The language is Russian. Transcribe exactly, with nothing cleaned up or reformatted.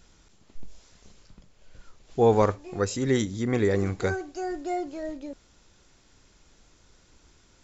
повар василий емельяненко